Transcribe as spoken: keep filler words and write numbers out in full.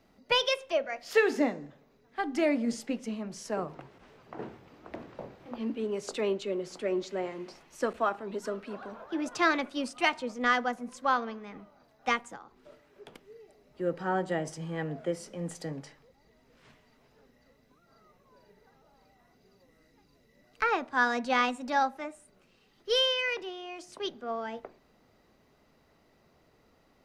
Biggest fibber. Susan! How dare you speak to him so? And him being a stranger in a strange land, so far from his own people. He was telling a few stretchers and I wasn't swallowing them. That's all. You apologize to him this instant. I apologize, Adolphus. You're a dear, sweet boy.